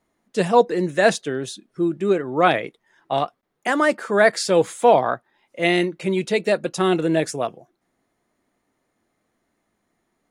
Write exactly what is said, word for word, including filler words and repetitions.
to help investors who do it right. Uh, am I correct so far? And can you take that baton to the next level?